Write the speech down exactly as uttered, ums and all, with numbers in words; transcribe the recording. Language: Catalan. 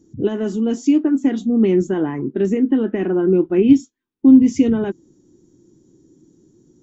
La desolació que en certs moments de l'any presenta la terra del meu país condiciona la